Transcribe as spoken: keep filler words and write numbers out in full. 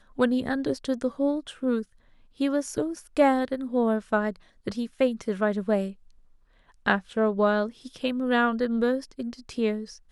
When he understood the whole truth, he was so scared and horrified that he fainted right away. After a while he came around and burst into tears.